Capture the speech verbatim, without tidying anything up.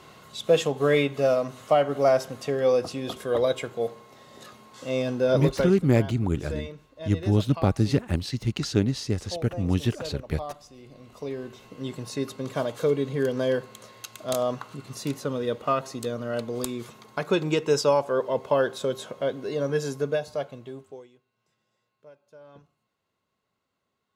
special grade um, fiberglass material that's used for electrical. Металлик мяги мылянин. Ебозны патаджа эм си теки сани сиятаспект мужир асар пят. You can see it's been kind of coated here and there. Um, you can see some of the epoxy down there, I believe. I couldn't get this off or apart, so it's uh, you know, this is the best I can do for you. But um,